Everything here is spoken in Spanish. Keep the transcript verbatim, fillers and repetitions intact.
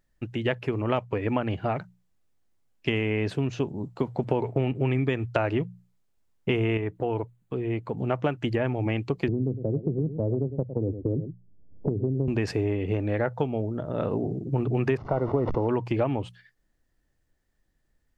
plantilla que uno la puede manejar, que es un, su- co- co- por un, un inventario, eh, por eh, como una plantilla de momento, que es un inventario que se puede hacer hasta por Excel, que es en donde se genera como una, un, un descargo de todo lo que digamos.